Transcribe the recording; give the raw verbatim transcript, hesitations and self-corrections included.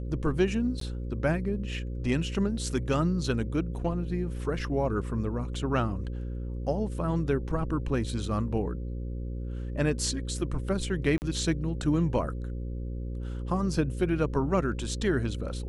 The provisions, the baggage, the instruments, the guns, and a good quantity of fresh water from the rocks around all found their proper places on board. And at six the professor gave the signal to embark. Hans had fitted up a rudder to steer his vessel,